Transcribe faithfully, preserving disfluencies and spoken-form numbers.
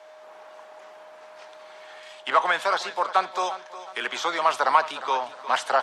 Y va a comenzar así, por tanto, el episodio más dramático, más trágico